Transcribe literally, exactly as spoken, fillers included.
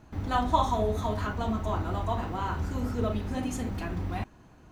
แล้วพอเขาเขาทักเรามาก่อนแล้วเราก็แบบว่าคือคือเรามีเพื่อนที่สนิทกันถูกไหม